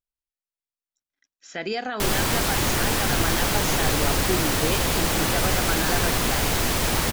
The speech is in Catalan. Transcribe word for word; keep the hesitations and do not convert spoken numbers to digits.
Seria raonable pensar que demanar passar-ho a punt B implicava demanar la retirada.